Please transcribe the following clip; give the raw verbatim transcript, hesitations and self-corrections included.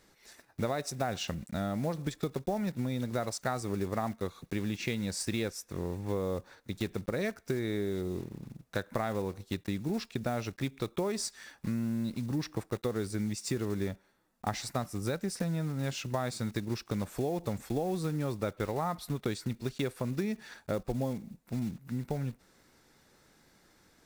Давайте дальше. Может быть, кто-то помнит, мы иногда рассказывали в рамках привлечения средств в какие-то проекты, как правило, какие-то игрушки, даже CryptoToys, игрушка, в которой заинвестировали а шестнадцать зет, если я не ошибаюсь, это игрушка на Flow, там Flow занес, Dapper Labs, ну то есть неплохие фонды, по-моему, не помню,